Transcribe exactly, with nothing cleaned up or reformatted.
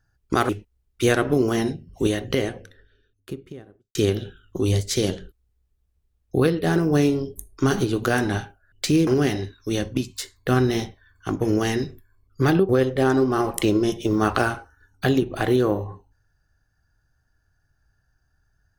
pyerabongwen wiye adek ki pyerabicel wiye acel. Wel dano weng ma i Uganda tye ngwen wiye abic tonne abongwen malu wel dano ma otime i mwaka alip aryo